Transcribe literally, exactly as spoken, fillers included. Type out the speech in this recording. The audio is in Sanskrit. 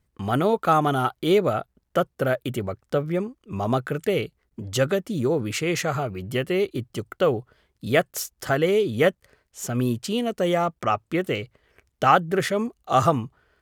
मनोकामना एव तत्र इति वक्तव्यं मम कृते जगति यो विशेषः विद्यते इत्युक्तौ यत् स्थले यत् समीचीनतया प्राप्यते तादृशम् अहं